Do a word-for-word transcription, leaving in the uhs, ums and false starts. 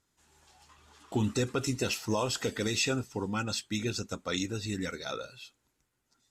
Conté petites flors que creixen formant espigues atapeïdes i allargades.